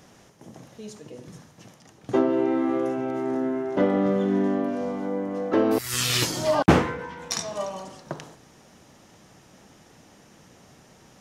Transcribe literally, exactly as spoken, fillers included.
Please begin.